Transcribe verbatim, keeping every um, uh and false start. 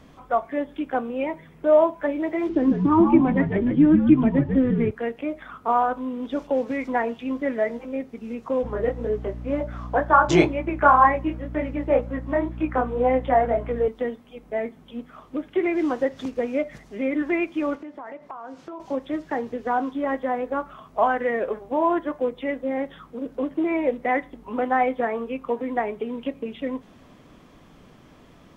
Doctors की कमी है, तो कहीं ना कहीं संस्थाओं की मदद, एनजीओ की मदद लेकर के और जो कोविड नाइन्टीन से लड़ने में दिल्ली को मदद मिल सकती है। और साथ ही ये भी कहा है कि जिस तरीके से इक्विपमेंट्स की कमी है, चाहे वेंटिलेटर्स की, बेड्स की, उसके लिए भी मदद की गई है। रेलवे की ओर से साढ़े पाँच सौ कोचेज का इंतजाम किया जाएगा और वो जो कोचेज हैं उसमें बेड्स बनाए जाएंगे कोविड नाइन्टीन के पेशेंट्स